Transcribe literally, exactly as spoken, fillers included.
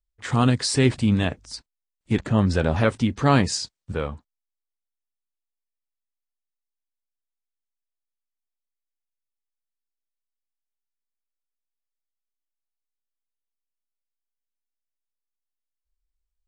Tronic safety nets. It comes at a hefty price, though.